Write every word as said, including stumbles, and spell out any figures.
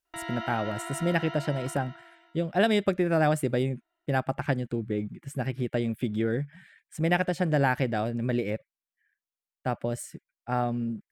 Tas pinatawas, tas may nakita siya na isang yung alam mo yung 'pag tinatawas 'di ba yung pinapatakan yung tubig tas nakikita yung figure. Tas may nakita siyang lalaki daw na maliit. Tapos, um